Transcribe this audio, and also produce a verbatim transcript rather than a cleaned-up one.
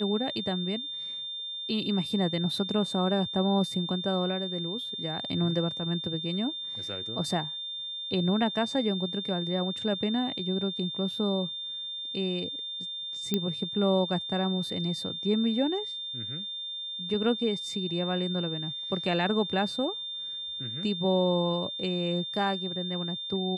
segura y también, i- imagínate, nosotros ahora gastamos cincuenta dólares de luz ya en un departamento pequeño. O Exacto. sea, en una casa yo encuentro que valdría mucho la pena y yo creo que incluso eh, si, por ejemplo, gastáramos en eso diez millones, Ujú, yo creo que seguiría valiendo la pena. Porque a largo plazo, ujú. tipo, eh, cada que prendemos una estufa,